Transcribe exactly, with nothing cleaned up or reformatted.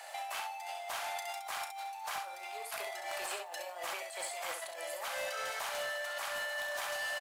Videos के लिए कीजिए, आगे और भी अच्छे अच्छे हेयर स्टाइल्स हैं।